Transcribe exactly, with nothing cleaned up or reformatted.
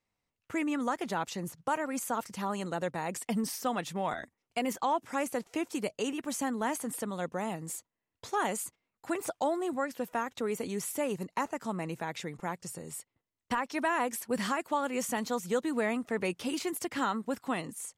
premium luggage options, buttery soft Italian leather bags, and so much more. And is all priced at fifty to eighty percent less than similar brands. Plus, Quince only works with factories that use safe and ethical manufacturing practices. Pack your bags with high-quality essentials you'll be wearing for vacations to come with Quince.